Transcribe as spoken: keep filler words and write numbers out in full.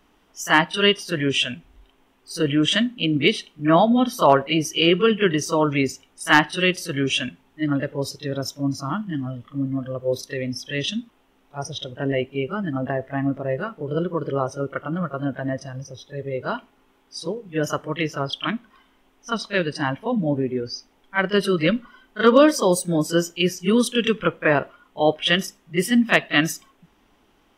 Saturate solution. Solution in which no more salt is able to dissolve is saturate solution. നിങ്ങളുടെ positive response ആണ് നിങ്ങൾക്ക് മുന്നോട്ടുള്ള positive inspiration. Class ഇഷ്ടപ്പെട്ടാൽ like ചെയ്യുക, നിങ്ങളുടെ അഭിപ്രായങ്ങൾ പറയുക. കൂടുതൽ കൂടുതൽ ക്ലാസ്സുകൾ പെട്ടെന്ന് പെട്ടെന്ന് കിട്ടാൻ ചാനൽ സബ്സ്ക്രൈബ് ചെയ്യുക. So your support is our strength. Subscribe the channel for more videos. അടുത്ത ചോദ്യം, reverse osmosis is used to prepare options disinfectants